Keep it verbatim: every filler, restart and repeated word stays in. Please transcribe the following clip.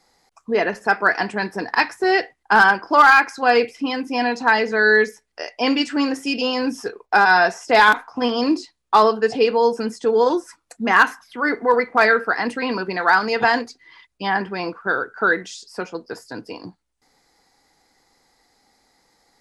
We had a separate entrance and exit, uh, Clorox wipes, hand sanitizers. In between the seatings, uh, staff cleaned all of the tables and stools. Masks were required for entry and moving around the event, and we encourage social distancing.